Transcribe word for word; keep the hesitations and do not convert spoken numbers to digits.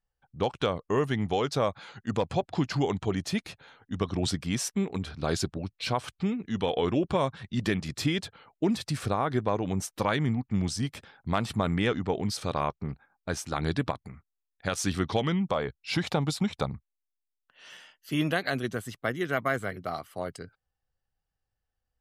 Doktor Irving Wolter über Popkultur und Politik, über große Gesten und leise Botschaften, über Europa, Identität und die Frage, warum uns drei Minuten Musik manchmal mehr über uns verraten als lange Debatten. Herzlich willkommen bei Schüchtern bis Nüchtern. Vielen Dank, André, dass ich bei dir dabei sein darf heute.